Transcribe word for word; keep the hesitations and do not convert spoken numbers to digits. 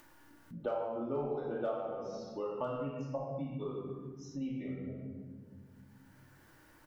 Down below in the darkness were hundreds of people sleeping.